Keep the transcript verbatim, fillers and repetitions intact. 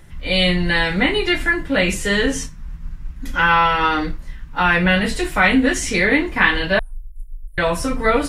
in uh, many different places. Um, I managed to find this here in Canada. It also grows